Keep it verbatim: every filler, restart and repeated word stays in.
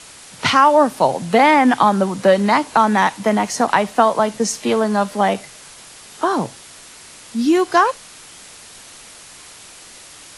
powerful. Then on the the neck on that the next hill, I felt like this feeling of like, oh, you got